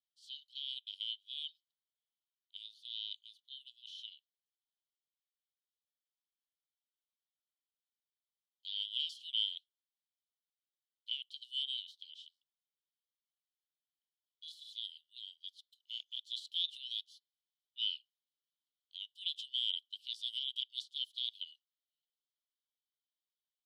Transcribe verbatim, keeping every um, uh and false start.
So glad to have them as, uh, as part of the show. Uh, yesterday, back to the radio station. This is how it went. It's, it's a schedule that's, well, you know, pretty dramatic because I had to get my stuff done here.